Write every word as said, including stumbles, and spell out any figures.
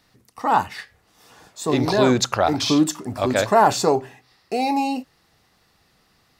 crash. So includes now, crash. Includes, includes okay. crash. So any